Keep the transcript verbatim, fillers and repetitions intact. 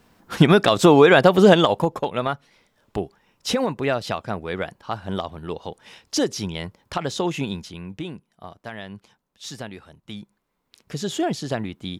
有没有搞错？微软它不是很老扣扣了吗？不，千万不要小看微软，它很老很落后。这几年它的搜寻引擎 Bing 啊，当然市占率很低。可是虽然市占率低，